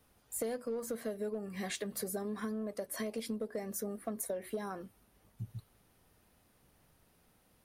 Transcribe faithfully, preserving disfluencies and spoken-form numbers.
Sehr große Verwirrung herrscht im Zusammenhang mit der zeitlichen Begrenzung von zwölf Jahren.